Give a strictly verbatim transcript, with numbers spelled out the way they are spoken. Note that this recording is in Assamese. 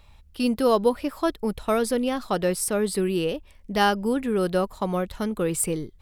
কিন্তু অৱশেষত ওঠৰজনীয়া সদস্যৰ জুৰীয়ে দ্য গুড ৰোডক সমৰ্থন কৰিছিল।